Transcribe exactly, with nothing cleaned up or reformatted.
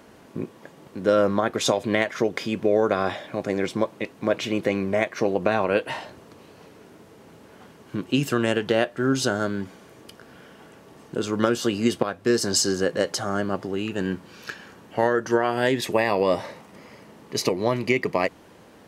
the Microsoft Natural keyboard. I don't think there's mu much anything natural about it. Ethernet adapters. Um, those were mostly used by businesses at that time, I believe. And hard drives. Wow, uh, just a one gigabyte.